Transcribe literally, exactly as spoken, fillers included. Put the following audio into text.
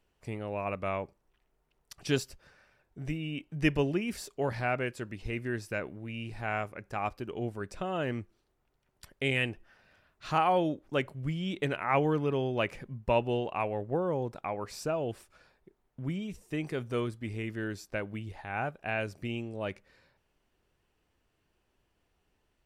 talking a lot about just the the beliefs or habits or behaviors that we have adopted over time, and how like we in our little like bubble, our world, our self, we think of those behaviors that we have as being like